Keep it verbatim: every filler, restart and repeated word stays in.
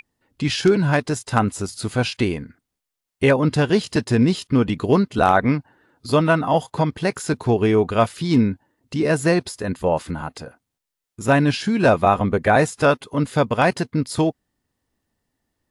die Schönheit des Tanzes zu verstehen. Er unterrichtete nicht nur die Grundlagen, sondern auch komplexe Choreografien, die er selbst entworfen hatte. Seine Schüler waren begeistert und verbreiteten Zob